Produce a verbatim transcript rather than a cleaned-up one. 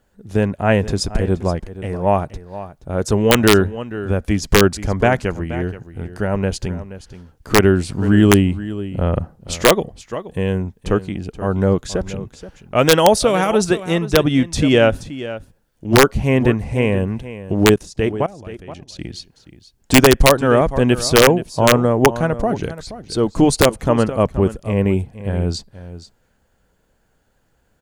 than I anticipated, like a lot. Uh, it's a wonder that these birds come back every year. Uh, ground nesting critters really uh, struggle, and turkeys are no exception. And then also, how does the N W T F work hand in hand with state wildlife agencies? Do they partner up, and if so, on uh, what kind of projects? So cool stuff coming up with Annie as